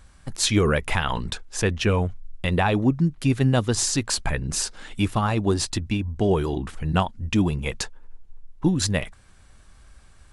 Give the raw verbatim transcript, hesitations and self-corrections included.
"That's your account," said Joe, "and I wouldn't give another sixpence if I was to be boiled for not doing it. Who's next?"